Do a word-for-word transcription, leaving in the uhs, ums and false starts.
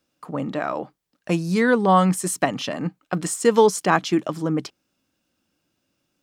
window, a year-long suspension of the civil statute of limitations.